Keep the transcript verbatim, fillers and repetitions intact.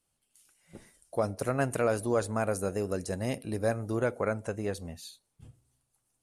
Quan trona entre les dues mares de Déu del gener, l'hivern dura quaranta dies més.